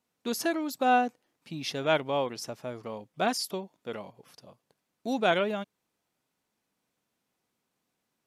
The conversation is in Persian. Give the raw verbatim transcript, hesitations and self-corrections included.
دو سه روز بعد پیشور بار سفر را بست و به راه افتاد. او برای آن